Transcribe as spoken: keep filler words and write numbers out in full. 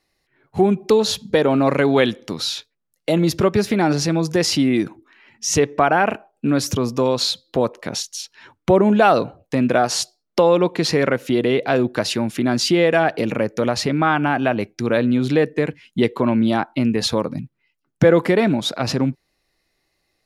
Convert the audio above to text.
Juntos, pero no revueltos. En Mis Propias Finanzas hemos decidido separar nuestros dos podcasts. Por un lado, tendrás todo lo que se refiere a educación financiera, el reto de la semana, la lectura del newsletter y economía en desorden. Pero queremos hacer un